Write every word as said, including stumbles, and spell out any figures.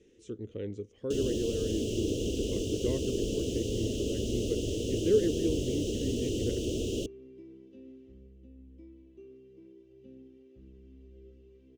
certain kinds of heart irregularities who to talk to the doctor before taking a vaccine. But is there a real mainstream anti-vax?